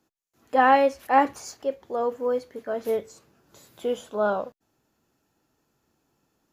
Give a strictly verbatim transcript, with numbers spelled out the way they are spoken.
Guys, I have to skip low voice because it's too slow.